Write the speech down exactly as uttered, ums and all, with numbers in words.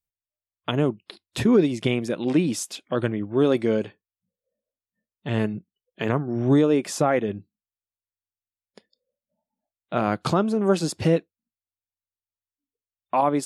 I know two of these games at least are going to be really good. And and I'm really excited. Uh, Clemson versus Pitt. Obviously,